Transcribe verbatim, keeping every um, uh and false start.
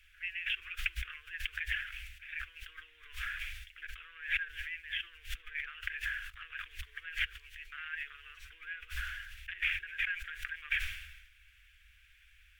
Salvini soprattutto hanno detto che secondo loro le parole di Salvini sono un po' legate alla concorrenza con Di Maio, a voler essere sempre in prima fila.